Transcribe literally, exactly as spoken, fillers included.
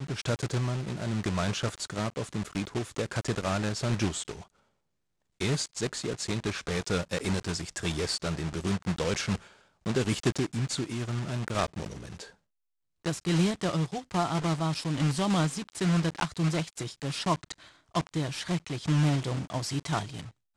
bestattete man in einem Gemeinschaftsgrab auf dem Friedhof der Kathedrale San Giusto. Erst sechs Jahrzehnte später erinnerte sich Triest an den berühmten Deutschen und errichtete ihm zu Ehren ein Grabmonument. Das gelehrte Europa aber war schon im Sommer siebzehnhundertachtundsechzig geschockt ob der schrecklichen Meldung aus Italien.